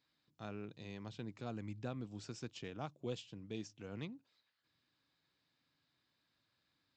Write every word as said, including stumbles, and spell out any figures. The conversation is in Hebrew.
על uh, מה שנקרא למידה מבוססת שאלה, question based learning.